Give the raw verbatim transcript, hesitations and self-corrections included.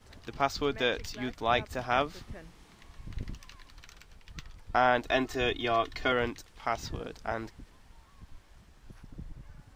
the password that you'd like to have, and enter your current password and